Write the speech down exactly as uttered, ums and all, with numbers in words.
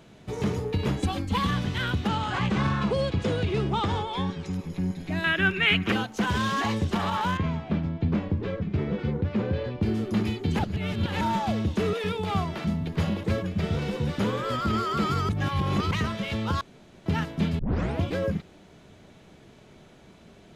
So tell me now, boy, right now, who do you want? Gotta make your choice, boy. Tell me now, who do you want? No, tell me, boy.